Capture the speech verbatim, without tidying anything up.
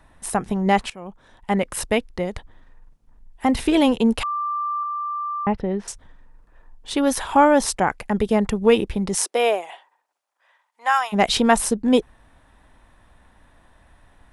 something natural and expected, and feeling in matters, she was horror-struck and began to weep in despair, knowing that she must submit